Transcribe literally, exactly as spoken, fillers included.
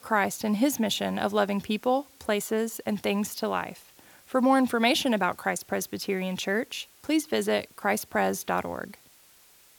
Christ and his mission of loving people, places, and things to life. For more information about Christ Presbyterian Church, please visit christ pres dot org.